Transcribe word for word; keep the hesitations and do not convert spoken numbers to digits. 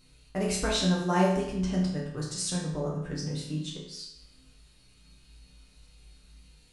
An expression of lively contentment was discernible on the prisoner's features.